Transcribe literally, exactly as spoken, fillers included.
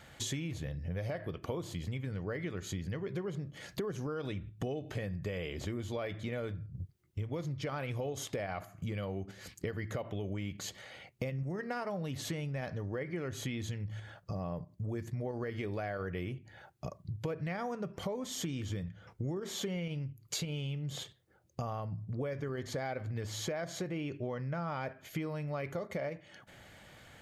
season, and the heck with the postseason, even in the regular season, there, were, there was there was rarely bullpen days. It was like, you know, it wasn't Johnny Holstaff, you know, every couple of weeks. And we're not only seeing that in the regular season uh, with more regularity, uh, but now in the postseason, we're seeing teams, um, whether it's out of necessity or not, feeling like, okay,